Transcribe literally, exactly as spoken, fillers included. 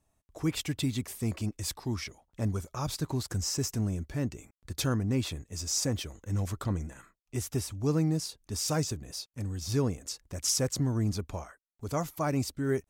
Quick strategic thinking is crucial, and with obstacles consistently impending, determination is essential in overcoming them. It's this willingness, decisiveness, and resilience that sets Marines apart. With our fighting spirit,